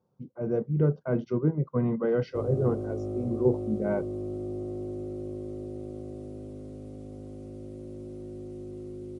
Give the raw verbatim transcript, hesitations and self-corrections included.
بی‌ادبی را تجربه می‌کنیم و یا شاهد آن هستیم رخ می‌دهد.